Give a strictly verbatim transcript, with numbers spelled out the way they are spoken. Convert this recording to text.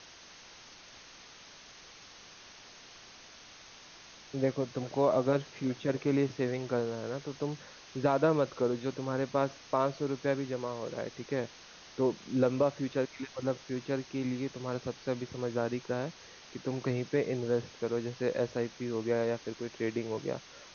देखो, तुमको अगर फ्यूचर के लिए सेविंग करना है ना, तो तुम ज्यादा मत करो। जो तुम्हारे पास पाँच सौ रुपया भी जमा हो रहा है, ठीक है, तो लंबा फ्यूचर के लिए, मतलब फ्यूचर के लिए तुम्हारा सबसे अभी समझदारी का है कि तुम कहीं पे इन्वेस्ट करो, जैसे एस आई पी हो गया या फिर कोई ट्रेडिंग हो गया।